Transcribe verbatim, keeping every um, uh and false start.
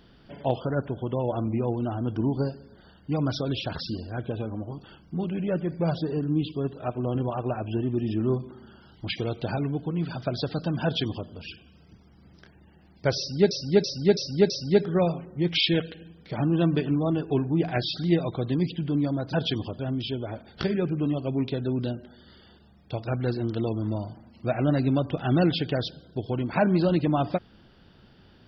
آخرت و خدا و انبیا و اینا همه دروغه یا مسائل شخصیه. هر کسی که میخواد مدیریت یک بحث علمی است، باید عقلانی با عقل ابزاری بری جلو مشکلات حل بکنی. فلسفت هم هر چی میخواد باشه. پس یک یک یک یک یک راه، یک شق که هنوزم به عنوان الگوی اصلی آکادمیک تو دنیا مطرح چه میخواد همیشه و خیلی ها تو دنیا قبول کرده بودن تا قبل از انقلاب ما و الان اگه ما تو عمل شکست بخوریم هر میزانی که موفق